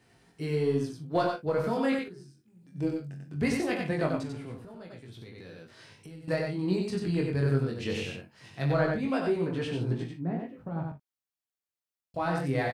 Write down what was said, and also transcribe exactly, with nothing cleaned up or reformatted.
is what what a filmmaker, the, the biggest thing I can think of in terms from a filmmaker's perspective is that you need to be a bit of a magician. And what I mean by being a magician is magic craft requires the act